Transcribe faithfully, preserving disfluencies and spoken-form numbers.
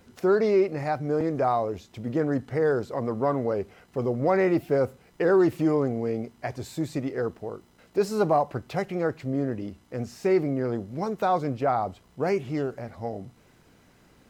thirty-eight point five million dollars to begin repairs on the runway for the one eighty-fifth Air Refueling Wing at the Sioux City Airport. This is about protecting our community and saving nearly one thousand jobs right here at home.